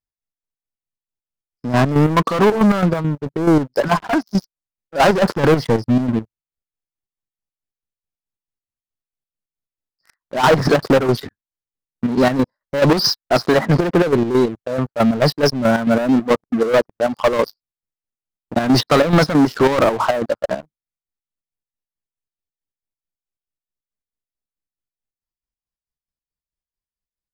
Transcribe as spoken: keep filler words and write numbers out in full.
يعني مكرونة جنب بيض، أنا حاسس عايز أكلة روشة يا زميلي. عايز أكلة روشة. يعني هي بُص، أصل إحنا كده، كده بالليل فاهم، فما لهاش لازمة مليان البطن دلوقتي فاهم، خلاص. يعني مش طالعين مثلًا مشوار أو حاجة فاهم.